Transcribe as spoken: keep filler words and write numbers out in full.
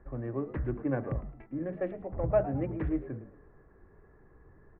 onéreux de prime abord. Il ne s'agit pourtant pas de négliger ce but.